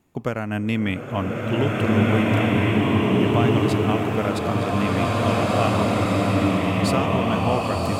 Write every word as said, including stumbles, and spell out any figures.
Alkuperäinen nimi on Lutruwita ja paikallisen alkuperäiskansan nimi oli Anu. Saapuimme Hobart